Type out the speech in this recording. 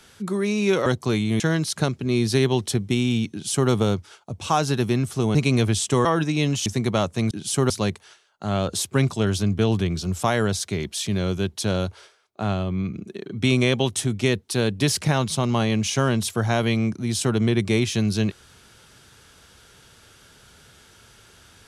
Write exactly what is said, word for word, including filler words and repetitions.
agree, or insurance companies able to be sort of a, a positive influence? Thinking of historic, the industry, you think about things sort of like uh, sprinklers in buildings and fire escapes, you know, that uh, um, being able to get uh, discounts on my insurance for having these sort of mitigations and